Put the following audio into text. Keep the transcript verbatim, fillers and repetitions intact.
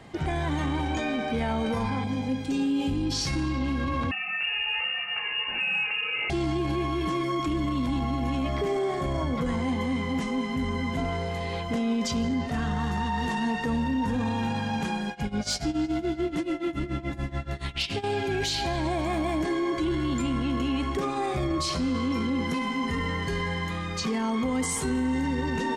代表我的心，心的歌吻已经打动我的心，深深的断情，叫我思